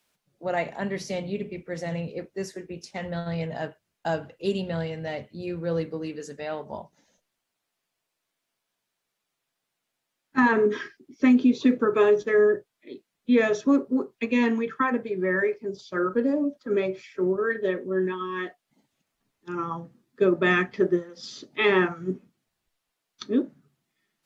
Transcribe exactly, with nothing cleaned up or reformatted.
what I understand you to be presenting, if this would be ten million of, of eighty million that you really believe is available. Um, thank you, Supervisor. Yes, we, we, again, we try to be very conservative to make sure that we're not, I'll go back to this. Um, oops.